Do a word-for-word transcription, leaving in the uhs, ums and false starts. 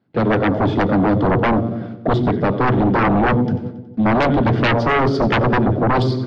Chiar dacă am fost și la campionatul european cu spectatori în două mii opt, în momentul de față sunt atât de bucuros